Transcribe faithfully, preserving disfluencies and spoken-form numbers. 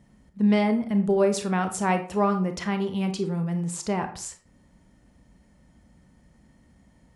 The men and boys from outside thronged the tiny anteroom and the steps.